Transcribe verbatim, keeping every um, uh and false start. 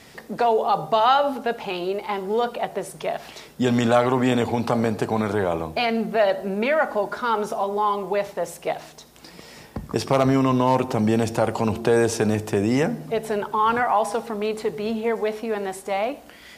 Go above the pain and look at this gift. Y el milagro viene juntamente con el regalo. And the miracle comes along with this gift. Es para mí un honor también estar con ustedes en este día. It's an honor also for me to be here with you in this day.